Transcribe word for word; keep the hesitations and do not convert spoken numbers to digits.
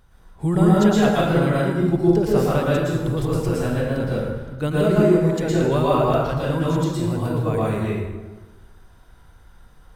हुणांच्या आक्रमणाने गुप्त साम्राज्याचे उद्ध्वस्त झाल्यानंतर गंगा यमुनेच्या दोघांत अनौचित महत्त्व वाढले.